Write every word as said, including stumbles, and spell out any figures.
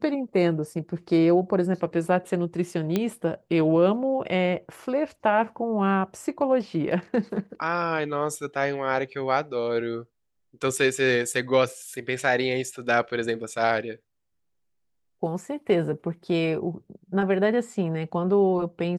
super entendo, assim, porque eu, por exemplo, apesar de ser nutricionista, eu amo é, flertar com a psicologia. Ai, nossa, tá em uma área que eu adoro. Então você, você, você gosta, você pensaria em estudar, por exemplo, essa área? Com certeza, porque, o- na verdade, assim, né, quando eu penso